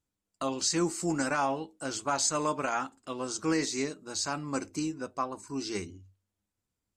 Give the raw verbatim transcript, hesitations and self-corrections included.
El seu funeral es va celebrar a l'església de Sant Martí de Palafrugell.